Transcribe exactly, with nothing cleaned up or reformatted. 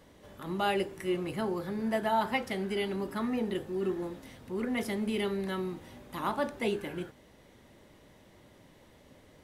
அம்பாளுக்கு மிக உகந்ததாக சந்திரன் முகம் என்று கூறுவோம். பூர்ண சந்திரம் நம் தாபத்தை தணி